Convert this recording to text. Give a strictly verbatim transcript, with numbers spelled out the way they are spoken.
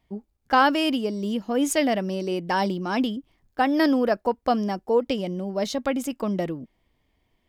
ಕಾವೇರಿಯಲ್ಲಿ ಹೊಯ್ಸಳರ ಮೇಲೆ ದಾಳಿ ಮಾಡಿ ಕಣ್ಣನೂರ ಕೊಪ್ಪಂನ ಕೋಟೆಯನ್ನು ವಶಪಡಿಸಿಕೊಂಡರು.